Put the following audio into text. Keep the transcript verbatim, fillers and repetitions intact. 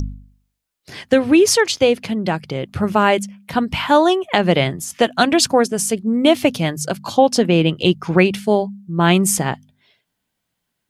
The research they've conducted provides compelling evidence that underscores the significance of cultivating a grateful mindset.